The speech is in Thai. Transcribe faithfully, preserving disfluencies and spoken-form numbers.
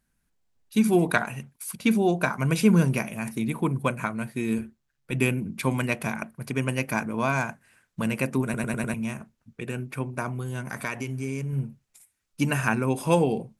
ที่ฟูกะที่ฟูกะมันไม่ใช่เมืองใหญ่นะสิ่งที่คุณควรทำนะคือไปเดินชมบรรยากาศมันจะเป็นบรรยากาศแบบว่าเหมือนในการ์ตูนอะไรๆๆๆเงี้ยไปเดินชมตามเมืองอากาศเย็นๆกินอาหารโลคอล